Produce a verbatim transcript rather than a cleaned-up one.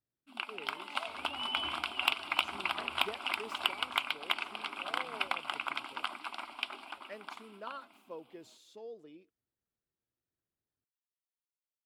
is to get this gospel to all of the people and to not focus solely